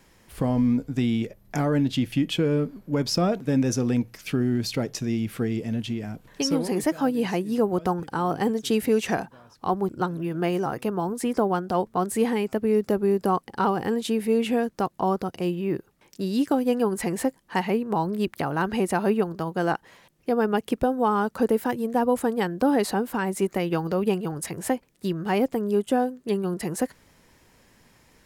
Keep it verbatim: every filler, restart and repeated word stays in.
from the Our Energy Future website, then there's a link through straight to the free energy app. 應用程式可以喺呢個活動 Our Energy Future 我們能源未來嘅網址度揾到，網址係 w w w dot our energy future dot org dot a u。 而呢個應用程式係喺網頁瀏覽器就可以用到㗎啦。因為麥傑賓話佢哋發現大部分人都係想快捷地用到應用程式，而唔係一定要將應用程式